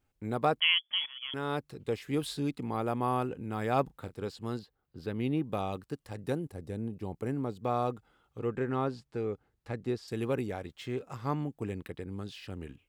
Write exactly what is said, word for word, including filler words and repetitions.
نباتات دۄشوٕیو سۭتۍ مالا مال نایاب خطرس منٛز زمینی باغ تہٕ تھدٮ۪ن تھدٮ۪ن جھونپڑن منٛز باغ، روڈینڈرانز تہٕ تھدِ سلور یارِ چھِ اہم کُلٮ۪ن کَٹٮ۪ن منٛز شٲمِل۔